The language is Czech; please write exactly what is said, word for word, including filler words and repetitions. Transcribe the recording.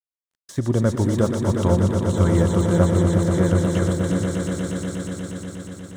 si budeme povídat o tom, co je to terapeutické rodičovství.